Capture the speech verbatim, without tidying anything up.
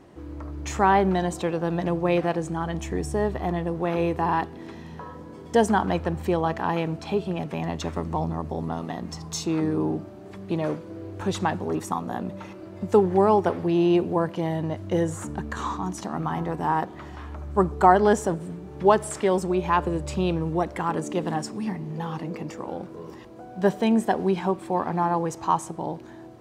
try and minister to them in a way that is not intrusive and in a way that does not make them feel like I am taking advantage of a vulnerable moment to, you know, push my beliefs on them. The world that we work in is a constant reminder that regardless of what skills we have as a team and what God has given us, we are not in control. The things that we hope for are not always possible,